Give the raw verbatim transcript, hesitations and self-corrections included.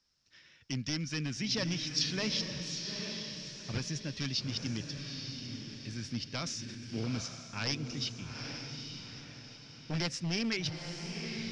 In dem Sinne sicher nichts Schlechtes, aber es ist natürlich nicht die Mitte. Es ist nicht das, worum es eigentlich geht. Und jetzt nehme ich